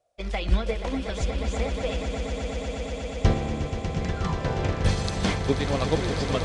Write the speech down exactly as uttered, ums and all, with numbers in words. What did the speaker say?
setenta y nueve punto seis F M. Continua la competición.